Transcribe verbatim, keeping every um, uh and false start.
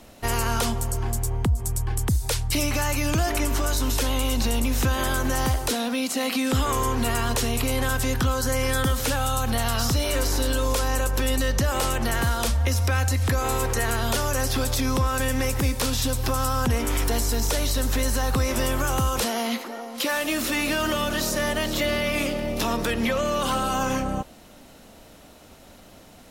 Now, he got you looking for some strange and you found that. Let me take you home now. Taking off your clothes, they on the floor now. See your silhouette up in the door now. It's about to go down. Know that's what you want and make me push up on it. That sensation feels like we've been rolling. Can you feel all this energy pumping your heart?